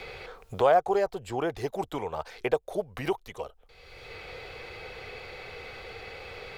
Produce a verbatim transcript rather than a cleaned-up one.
দয়া করে এত জোরে ঢেকুর তুলো না, এটা খুব বিরক্তিকর।